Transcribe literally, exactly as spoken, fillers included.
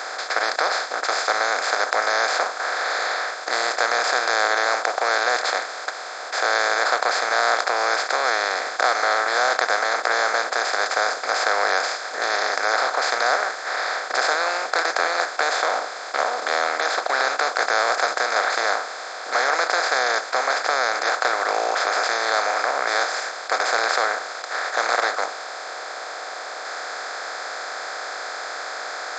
fritos, entonces también se le pone eso y también se le agrega un poco de leche. Se deja cocinar todo esto y ah, me olvidaba que también previamente se le echan las cebollas y lo dejas cocinar y te sale un caldito bien espeso, ¿no? bien, bien suculento, que te da bastante energía. Mayormente se toma esto en días calurosos, así digamos, ¿no? días donde sale el sol, es más rico.